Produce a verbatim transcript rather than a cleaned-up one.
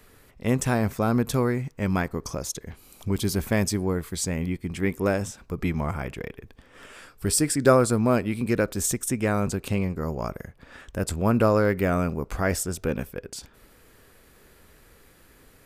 anti-inflammatory, and microcluster, which is a fancy word for saying you can drink less but be more hydrated. For sixty dollars a month, you can get up to sixty gallons of King and Girl water. That's one dollar a gallon with priceless benefits.